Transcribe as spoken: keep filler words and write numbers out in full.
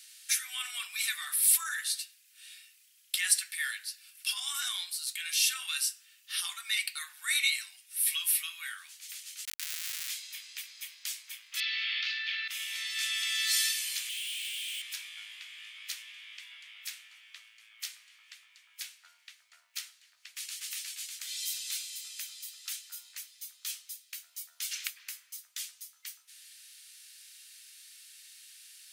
True one oh one, we have our first guest appearance. Paul Helms is going to show us how to make a radial flu-flu-aero.